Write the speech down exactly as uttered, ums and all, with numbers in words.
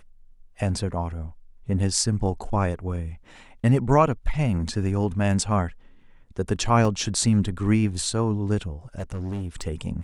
answered Otto, in his simple, quiet way, and it brought a pang to the old man's heart that the child should seem to grieve so little at the leave-taking.